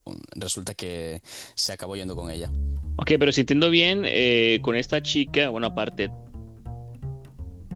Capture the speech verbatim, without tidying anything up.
resulta que se acabó yendo con ella. Ok, pero si entiendo bien, eh, con esta chica, bueno, aparte